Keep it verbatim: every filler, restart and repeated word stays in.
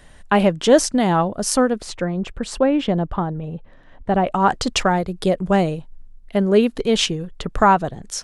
I have just now a sort of strange persuasion upon me that I ought to try to get way, and leave the issue to Providence.